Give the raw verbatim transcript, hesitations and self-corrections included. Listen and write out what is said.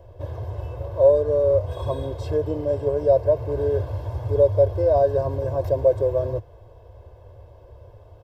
और हम छः दिन में जो है यात्रा पूरे पूरा करके आज हम यहाँ चंबा चौगान में